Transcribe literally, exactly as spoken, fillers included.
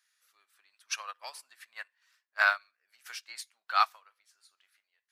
für, für den Zuschauer da draußen definieren. Ähm, wie verstehst du GAFA oder wie ist es so definiert?